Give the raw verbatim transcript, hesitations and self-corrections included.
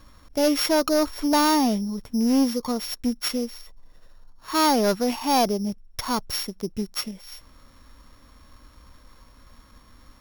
They shall go flying with musical speeches, high overhead in the tops of the beeches.